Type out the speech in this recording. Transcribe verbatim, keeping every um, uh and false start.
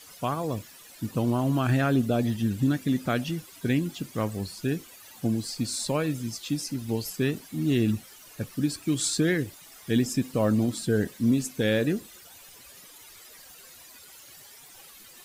fala, então há uma realidade divina que ele está de frente para você, como se só existisse você e ele. É por isso que o ser, ele se torna um ser mistério,